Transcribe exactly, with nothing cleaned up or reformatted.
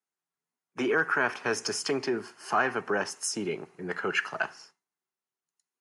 The aircraft has distinctive five-abreast seating in the coach class.